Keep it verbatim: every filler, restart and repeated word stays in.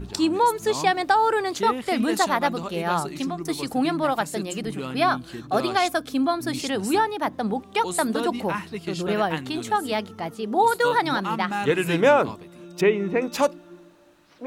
김범수 씨 하면 떠오르는 추억들 문자 받아볼게요. 김범수 씨 공연 보러 갔던 얘기도 좋고요. 어딘가에서 김범수 씨를 우연히 봤던 목격담도 좋고 또 노래와 얽힌 추억 이야기까지 모두 환영합니다. 예를 들면 제 인생 첫